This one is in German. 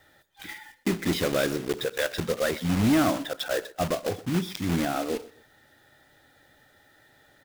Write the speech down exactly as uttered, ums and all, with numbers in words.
Üblicherweise wird der Wertebereich linear unterteilt, aber auch nichtlineare